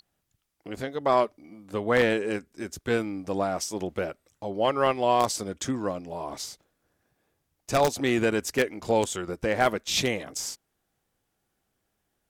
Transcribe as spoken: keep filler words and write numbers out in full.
we think about the way it, it's been the last little bit, a one-run loss and a two-run loss tells me that it's getting closer, that they have a chance.